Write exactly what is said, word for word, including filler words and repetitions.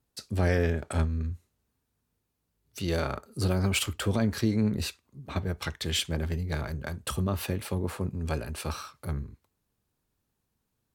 weil ähm, wir so langsam Struktur reinkriegen. Ich habe ja praktisch mehr oder weniger ein, ein Trümmerfeld vorgefunden, weil einfach ähm,